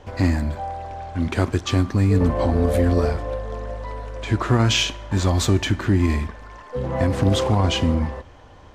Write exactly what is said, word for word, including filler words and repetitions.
hand and cup it gently in the palm of your left. To crush is also to create, and from squashing,